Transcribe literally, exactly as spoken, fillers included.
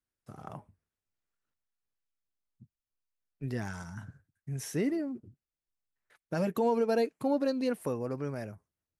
Wow. Ya. ¿En serio? A ver, ¿cómo preparé, cómo prendí el fuego, lo primero?